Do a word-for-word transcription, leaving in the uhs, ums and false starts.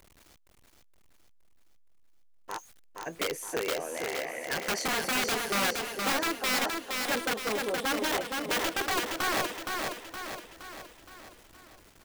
ですよね。私はそうです。なんか、そうそうそうそう。